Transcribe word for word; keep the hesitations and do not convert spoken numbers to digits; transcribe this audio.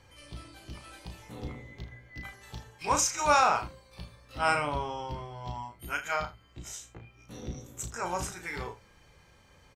もしくはあのー、なんかいつか忘れたけど